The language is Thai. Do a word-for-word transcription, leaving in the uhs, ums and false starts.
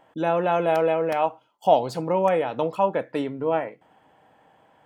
แล้วแล้วแล้วแล้วแล้วของชำร่วยอ่ะต้องเข้ากับธีมด้วย